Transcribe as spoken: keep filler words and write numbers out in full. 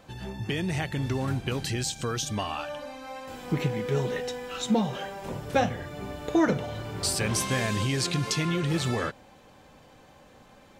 Ben Heckendorn built his first mod. We can rebuild it. Smaller, better, portable. Since then, he has continued his work.